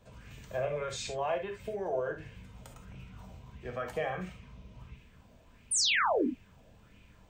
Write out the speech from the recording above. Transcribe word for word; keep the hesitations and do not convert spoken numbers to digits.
And I'm going to slide it forward if I can.